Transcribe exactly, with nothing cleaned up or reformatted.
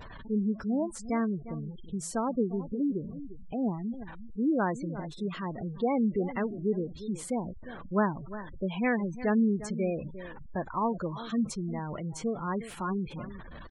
When he glanced down at them, he saw they were bleeding, and, realizing that he had again been outwitted, he said, "Well, the hare has done me today, but I'll go hunting now until I find him."